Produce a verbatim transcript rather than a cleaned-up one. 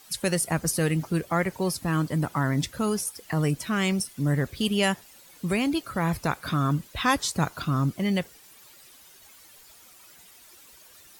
for this episode include articles found in the Orange Coast, L A Times, Murderpedia, randy craft dot com, patch dot com, and an